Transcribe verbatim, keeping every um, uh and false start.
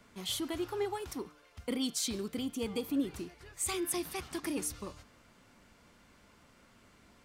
Asciugali come vuoi tu. Ricci, nutriti e definiti, senza effetto crespo.